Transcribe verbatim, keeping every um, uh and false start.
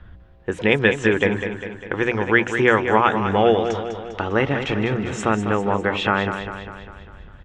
His name is soothing. Everything reeks here of rotten mold. By late afternoon, the sun no longer shines.